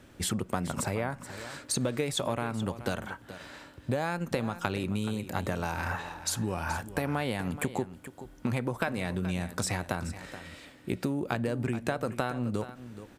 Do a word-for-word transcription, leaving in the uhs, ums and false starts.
sudut pandang saya sebagai seorang dokter. Dan tema kali ini adalah sebuah tema yang cukup menghebohkan ya dunia kesehatan. Itu ada berita tentang dok